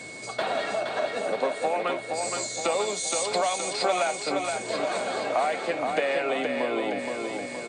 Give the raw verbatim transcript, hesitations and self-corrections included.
The performance so scrum-trelatant, I can barely move.